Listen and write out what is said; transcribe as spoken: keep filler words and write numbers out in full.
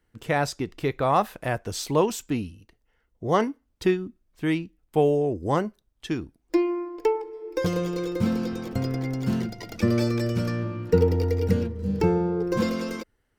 casket kickoff at the slow speed. One, two, three, four, one, two.